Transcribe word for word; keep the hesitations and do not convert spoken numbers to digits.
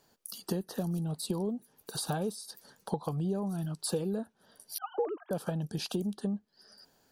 Die Determination, das heißt Programmierung einer Zelle auf einen bestimmten